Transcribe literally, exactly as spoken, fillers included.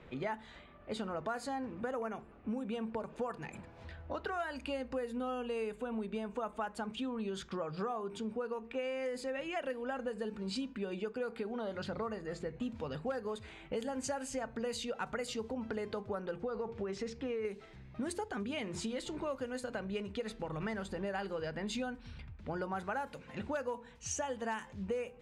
y ya. Eso no lo pasan, pero bueno, muy bien por Fortnite. Otro al que pues no le fue muy bien fue a Fast and Furious Crossroads, un juego que se veía regular desde el principio, y yo creo que uno de los errores de este tipo de juegos es lanzarse a precio, a precio completo cuando el juego pues es que no está tan bien. Si es un juego que no está tan bien y quieres por lo menos tener algo de atención, ponlo más barato. El juego saldrá de